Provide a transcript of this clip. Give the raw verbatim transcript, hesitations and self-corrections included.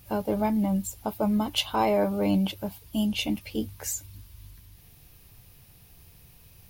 are the remnants of a much higher range of ancient peaks.